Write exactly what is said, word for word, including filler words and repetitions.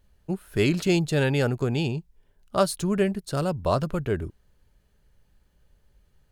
Fail చేయించానని అనుకోని ఆ student చాలా బాధపడ్డాడు.